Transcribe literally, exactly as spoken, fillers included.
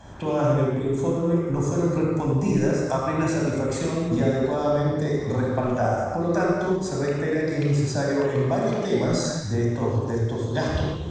Todas en el informe no fueron respondidas a plena satisfacción y adecuadamente respaldadas. Por lo tanto, se reitera que es necesario en varios temas de estos, de estos gastos